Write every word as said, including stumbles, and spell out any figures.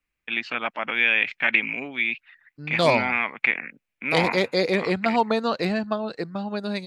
Él hizo la parodia de Scary Movie, que es No, una... que... es, No, es- es- es- es ok. más o menos, es más, es más o menos en